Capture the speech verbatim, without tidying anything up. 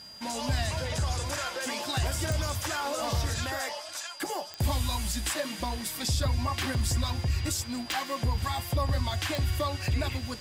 Let's get enough fly home shit, man. Come on. Polos and Timbos for show, my brim's low. It's new era with Ralph Lauren, my kinfolk. Never with